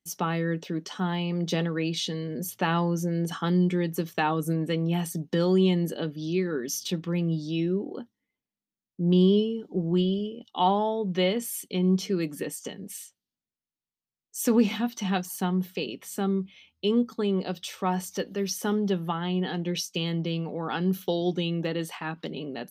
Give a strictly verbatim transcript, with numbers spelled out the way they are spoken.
inspired through time, generations, thousands, hundreds of thousands, and yes, billions of years to bring you, me, we, all this into existence. So we have to have some faith, some inkling of trust that there's some divine understanding or unfolding that is happening that's